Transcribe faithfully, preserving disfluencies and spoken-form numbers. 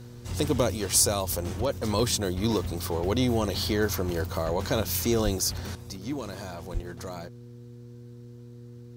Think about yourself and what emotion are you looking for? What do you want to hear from your car? What kind of feelings do you want to have when you're driving?